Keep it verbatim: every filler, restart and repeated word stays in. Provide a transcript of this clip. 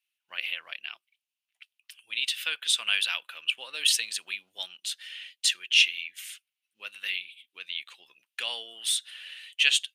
right here, right now. We need to focus on those outcomes. What are those things that we want to achieve? Whether they, whether you call them goals, just